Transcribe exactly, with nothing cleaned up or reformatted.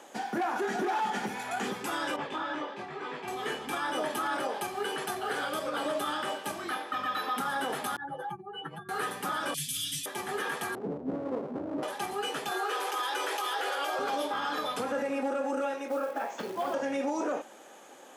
Montate mi burro burro e mi burro taxi. Montate mi burro.